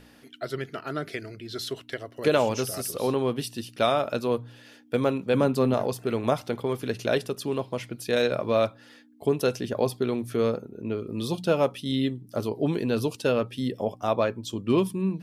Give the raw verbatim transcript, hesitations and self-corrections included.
Also mit einer Anerkennung dieses Suchttherapeutischen Genau, das Status. Ist auch nochmal wichtig, klar. Also wenn man wenn man so eine Ausbildung macht, dann kommen wir vielleicht gleich dazu nochmal speziell, aber grundsätzlich Ausbildung für eine, eine Suchttherapie, also um in der Suchttherapie auch arbeiten zu dürfen,